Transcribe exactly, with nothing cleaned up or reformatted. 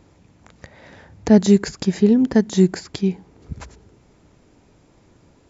таджикский фильм таджикский